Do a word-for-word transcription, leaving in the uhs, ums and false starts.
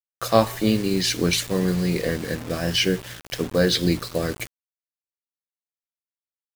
Kofinis was formerly an advisor to Wesley Clark.